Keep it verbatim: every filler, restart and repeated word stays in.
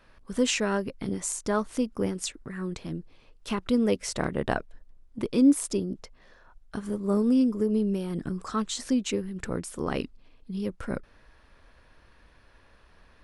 With a shrug and a stealthy glance round him, Captain Lake started up. The instinct of the lonely and gloomy man unconsciously drew him towards the light, and he approached.